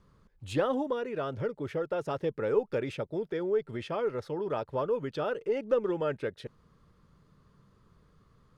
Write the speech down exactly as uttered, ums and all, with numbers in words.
જ્યાં હું મારી રાંધણ કુશળતા સાથે પ્રયોગ કરી શકું તેવું એક વિશાળ રસોડું રાખવાનો વિચાર એકદમ રોમાંચક છે.